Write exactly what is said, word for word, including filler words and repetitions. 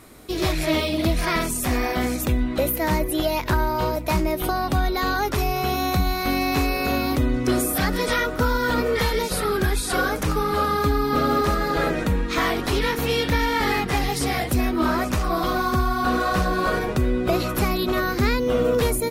خیلی خسته است، به سازی آدم فوق‌العاده. دوستات جمع کن، دلشون رو شاد کن، هر کی رفیقه بهش اعتماد کن.